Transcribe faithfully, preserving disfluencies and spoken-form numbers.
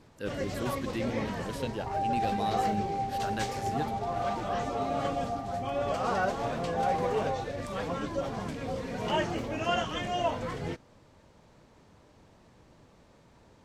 äh, Produktionsbedingungen in Deutschland ja einigermaßen standardisiert.